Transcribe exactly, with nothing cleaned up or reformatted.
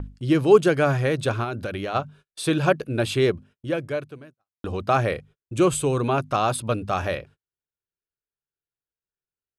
ये वो जगह है जहाँ दरिया, सिलहट नशेब या गर्त में होता है जो सोरमा तास बनता है।